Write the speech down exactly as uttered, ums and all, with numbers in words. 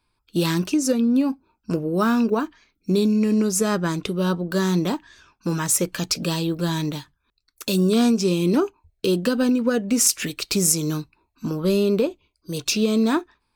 yankizo nnyo mu buwangwa n'ennono z'abantu ba Buganda mu masekkati ga Uganda. Ennyanja eno egabanibwa disitulikiti zino: Mubende, Mityana,